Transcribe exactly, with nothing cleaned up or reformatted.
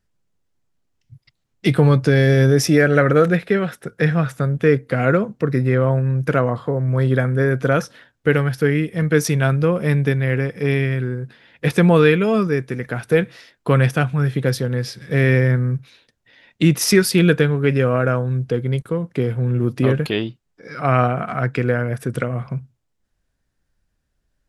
Y como te decía, la verdad es que bast- es bastante caro porque lleva un trabajo muy grande detrás, pero me estoy empecinando en tener el, este modelo de Telecaster con estas modificaciones. Em, y sí o sí le tengo que llevar a un técnico, que es un luthier, Ok. a, a que le haga este trabajo.